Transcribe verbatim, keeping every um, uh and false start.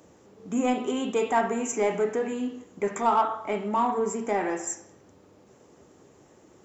D N A Database Laboratory, The Club and Mount Rosie Terrace.